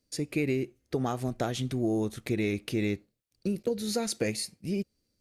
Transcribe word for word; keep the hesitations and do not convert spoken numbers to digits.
você querer tomar vantagem do outro, querer, querer, em todos os aspectos. E